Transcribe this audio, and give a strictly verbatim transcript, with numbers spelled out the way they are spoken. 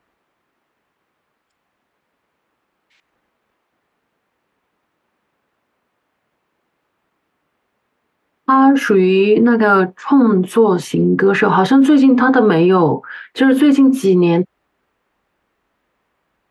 他属于那个创作型歌手，好像最近他都没有，就是最近几年